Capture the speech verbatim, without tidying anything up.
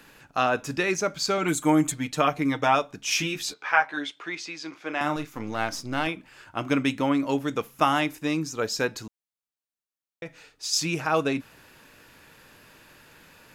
Uh, today's episode is going to be talking about the Chiefs-Packers preseason finale from last night. I'm going to be going over the five things that I said to see how they